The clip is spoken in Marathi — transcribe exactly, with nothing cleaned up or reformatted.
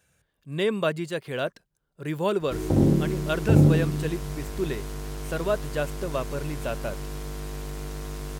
नेमबाजीच्या खेळात, रिव्हॉल्व्हर्स आणि अर्ध स्वयंचलित पिस्तुले सर्वात जास्त वापरली जातात.